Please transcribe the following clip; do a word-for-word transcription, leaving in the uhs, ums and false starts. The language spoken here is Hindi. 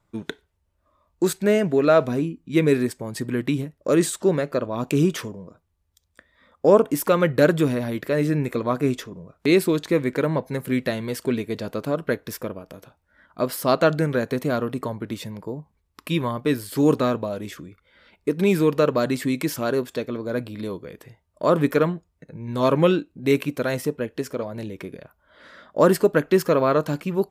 उसने बोला भाई ये मेरी रिस्पॉन्सिबिलिटी है और इसको मैं करवा के ही छोड़ूंगा, और इसका मैं डर जो है हाइट का, इसे निकलवा के ही छोड़ूंगा। ये सोच के विक्रम अपने फ्री टाइम में इसको लेके जाता था और प्रैक्टिस करवाता था। अब सात आठ दिन रहते थे आरओटी कंपटीशन को कि वहाँ पे ज़ोरदार बारिश हुई। इतनी ज़ोरदार बारिश हुई कि सारे ऑब्स्टेकल वगैरह गीले हो गए थे, और विक्रम नॉर्मल डे की तरह इसे प्रैक्टिस करवाने लेके गया और इसको प्रैक्टिस करवा रहा था कि वो